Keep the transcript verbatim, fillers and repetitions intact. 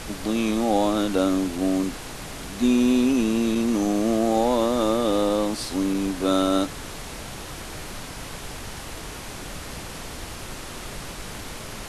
وله الدين واصبا.